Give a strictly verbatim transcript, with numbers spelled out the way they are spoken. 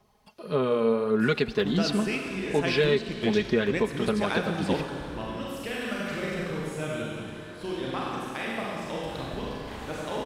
Euh, le capitalisme, objet qu'on était à l'époque totalement incapable de définir.